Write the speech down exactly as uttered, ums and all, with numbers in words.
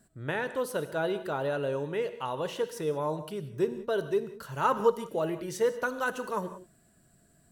मैं तो सरकारी कार्यालयों में आवश्यक सेवाओं की दिन पर दिन खराब होती क्वॉलिटी से तंग आ चुका हूँ।